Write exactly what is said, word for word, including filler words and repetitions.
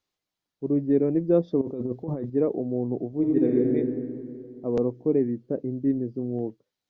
Urugero, ntibyashobokaga ko hagira umuntu uvugira bimwe abarokore bita indimi z'umwuka.